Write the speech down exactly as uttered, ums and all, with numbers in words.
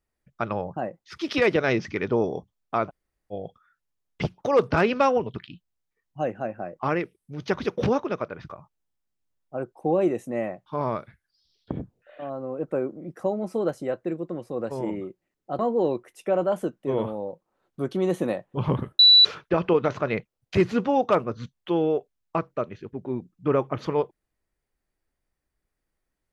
あの、はい、好き嫌いじゃないですけれど、あのピッコロ大魔王の時、はいはいはい。あれ、むちゃくちゃ怖くなかったですか？あれ、怖いですね。はい。あの、やっぱり顔もそうだし、やってることもそうだし、卵を口から出すっていうのも不気味ですね。で、あと、なんですかね、絶望感がずっとあったんですよ、僕、ドラその